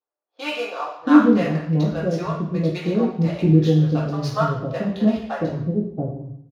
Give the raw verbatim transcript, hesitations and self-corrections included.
Hier ging auch Hier nach ging der auch nach der Kapitulation mit Kapitulation Willigung der mit Billigung englischen der englischen Besatzungsmacht der Unterricht Besatzungsmacht der weiter. Unterricht weiter.